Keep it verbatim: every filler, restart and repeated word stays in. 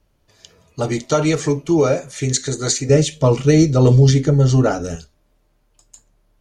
La victòria fluctua fins que es decideix pel rei de la música mesurada.